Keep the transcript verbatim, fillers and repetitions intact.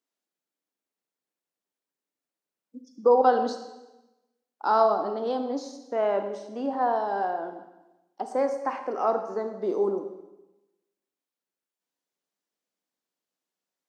مش جوه ال- مش اه ان هي مش مش ليها اساس تحت الارض زي ما بيقولوا.